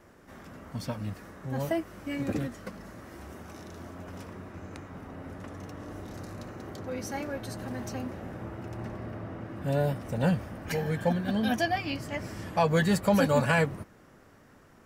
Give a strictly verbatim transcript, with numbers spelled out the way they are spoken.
What's happening? Nothing. Yeah, you're okay. Good. What were you saying? We were just commenting. Uh, I don't know. What were we commenting on? I don't know, you said. Oh, we're just commenting on how